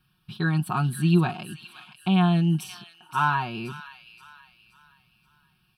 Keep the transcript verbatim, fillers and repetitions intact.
appearance on Z-Way. And I